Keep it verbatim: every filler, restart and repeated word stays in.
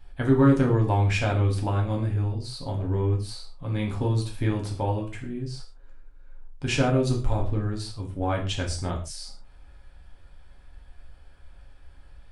Everywhere there were long shadows lying on the hills, on the roads, on the enclosed fields of olive trees, the shadows of poplars, of wide chestnuts,